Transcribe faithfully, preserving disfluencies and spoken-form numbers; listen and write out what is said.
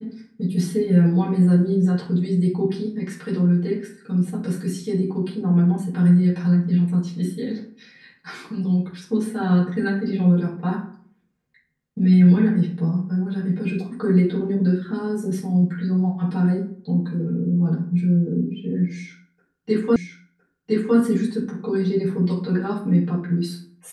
Mais tu sais, heu, moi, mes amis, ils introduisent des coquilles exprès dans le texte comme ça, parce que s'il y a des coquilles, normalement, c'est pas rédigé par l'intelligence artificielle. Donc je trouve ça très intelligent de leur part. Mais moi, j'arrive pas. Vraiment, j'arrive pas. Je trouve que les tournures de phrases sont plus ou moins pareilles. Donc heu, voilà, je je j des fois j des fois, c'est juste pour corriger les fautes d'orthographe, mais pas plus.